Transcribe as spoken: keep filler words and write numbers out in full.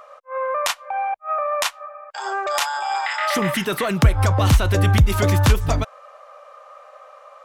Schon wieder so ein Wacker-Bastard, der die Beat nicht wirklich trifft.